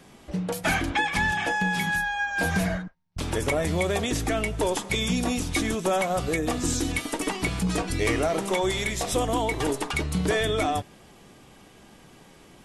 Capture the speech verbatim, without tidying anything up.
Te traigo de mis cantos y mis ciudades el arco iris sonoro de la